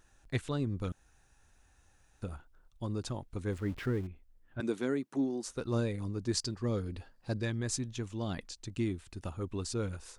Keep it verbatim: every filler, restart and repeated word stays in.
a flame burner on the top of every tree, and the very pools that lay on the distant road had their message of light to give to the hopeless earth.